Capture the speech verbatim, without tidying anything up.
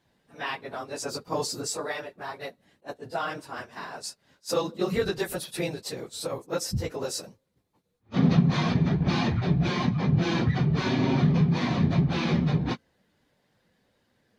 a magnet on this as opposed to the ceramic magnet that the dime time has. So you'll hear the difference between the two. So let's take a listen.